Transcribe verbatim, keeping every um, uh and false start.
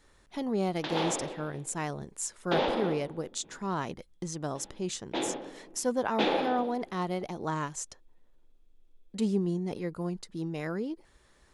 Henrietta gazed at her in silence for a period which tried Isabel's patience, so that our heroine added at last, "Do you mean that you're going to be married?"